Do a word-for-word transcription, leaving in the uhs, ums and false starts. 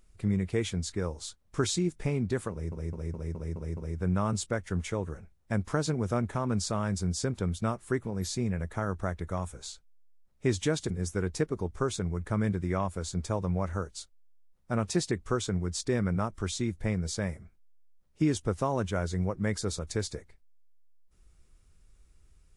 communication skills, perceive pain differently than non-spectrum children, and present with uncommon signs and symptoms not frequently seen in a chiropractic office. His justin is that a typical person would come into the office and tell them what hurts. An autistic person would stim and not perceive pain the same. He is pathologizing what makes us autistic.